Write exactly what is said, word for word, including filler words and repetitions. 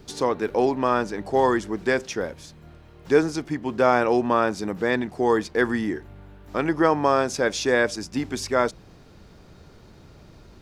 taught that old mines and quarries were death traps. Dozens of people die in old mines and abandoned quarries every year. Underground mines have shafts as deep as skyscrapers.